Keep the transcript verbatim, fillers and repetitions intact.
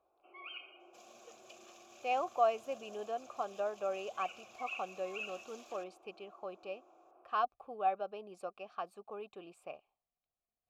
তেওঁ কয় যে বিনোদন খণ্ডৰ দৰেই আতিথ্য খণ্ডইও নতুন পৰিস্থিতিৰ সৈতে খাপ খুওৱাৰ বাবে নিজকে সাজু কৰি তুলিছে।